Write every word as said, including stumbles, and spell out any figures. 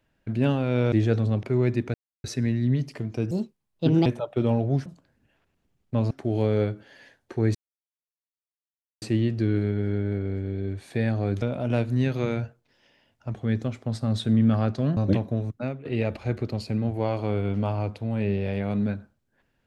Bien, heu, déjà dans un peu, ouais, dépasser mes limites comme tu as dit, Et me mettre un peu dans le rouge, dans un pour, heu, pour essayer de faire, heu, à l'avenir, heu, un premier temps, je pense à un semi-marathon, un Oui. temps convenable et après potentiellement voir, heu, marathon et Ironman.